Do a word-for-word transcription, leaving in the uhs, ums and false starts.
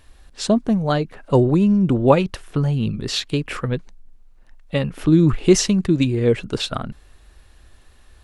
Something like a winged white flame escaped from it and flew hissing through the air to the sun.